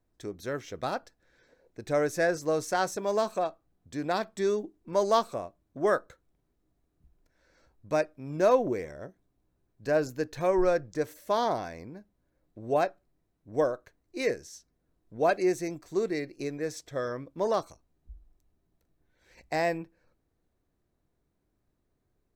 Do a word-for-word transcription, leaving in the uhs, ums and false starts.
to observe Shabbat, the Torah says, Lo sasim malacha, do not do malacha, work. But nowhere does the Torah define what work is, what is included in this term malacha. And